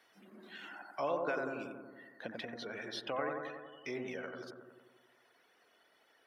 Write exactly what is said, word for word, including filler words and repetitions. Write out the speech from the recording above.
Al Ghali contains a historic area.